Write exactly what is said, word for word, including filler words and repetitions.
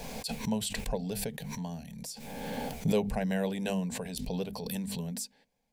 most prolific minds. Though primarily known for his political influence,